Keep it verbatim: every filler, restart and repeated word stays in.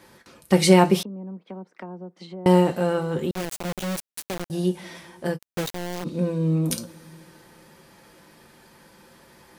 Takže já bych jim jenom chtěla vzkázat, že je samozřejmě lidí, kteří